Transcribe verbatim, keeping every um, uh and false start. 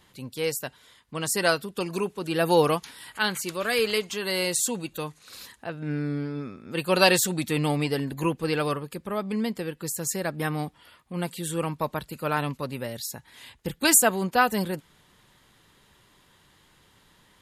inchiesta. Buonasera a tutto il gruppo di lavoro. Anzi, vorrei leggere subito, ehm, ricordare subito i nomi del gruppo di lavoro, perché probabilmente per questa sera abbiamo una chiusura un po' particolare, un po' diversa. Per questa puntata in redazione